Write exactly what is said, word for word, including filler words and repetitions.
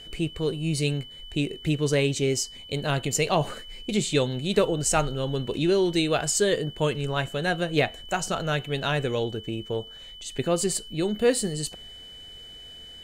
people using pe people's ages in arguments, saying, oh, you're just young, you don't understand at the moment, but you will do at a certain point in your life whenever. Yeah, that's not an argument either, older people. Just because this young person is just